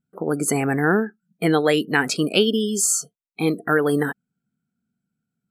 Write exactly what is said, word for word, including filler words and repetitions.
Examiner in the late nineteen eighties and early nineties.